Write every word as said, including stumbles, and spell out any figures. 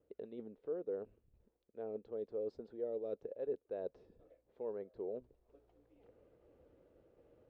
And even further, now in twenty twelve, since we are allowed to edit that forming tool,